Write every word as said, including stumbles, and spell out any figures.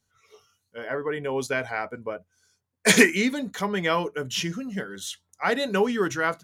Uh, everybody knows that happened, but even coming out of juniors, I didn't know you were drafted